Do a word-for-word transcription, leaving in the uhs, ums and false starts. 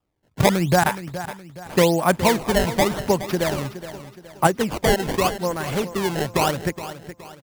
coming back. So I posted on Facebook today. I think Spanish Rock Loan, I hate doing that, but